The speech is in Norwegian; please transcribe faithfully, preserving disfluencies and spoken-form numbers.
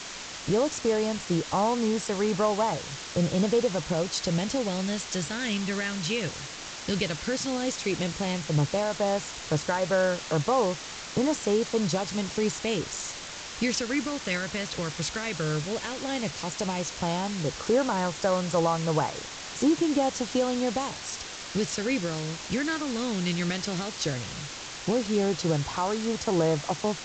You'll experience the all-new Cerebral Way, an innovative approach to mental wellness designed around you. You'll get a personalized treatment plan from a therapist, prescriber, or both in a safe and judgment-free space. Your cerebral therapist or prescriber will outline a customized plan with clear milestones along the way, so you can get to feeling your best. With Cerebral, you're not alone in your mental health journey. We're here to empower you to live a fulfilled